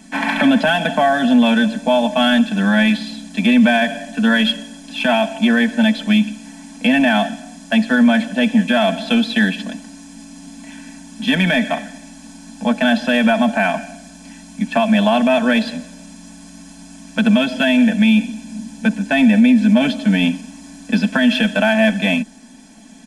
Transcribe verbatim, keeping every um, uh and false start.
From the time the car is unloaded to qualifying to the race, to getting back to the race shop to get ready for the next week, in and out, thanks very much for taking your job so seriously. Jimmy Maycock, what can I say about my pal? You've taught me a lot about racing, but the most thing that me, but the thing that means the most to me is the friendship that I have gained.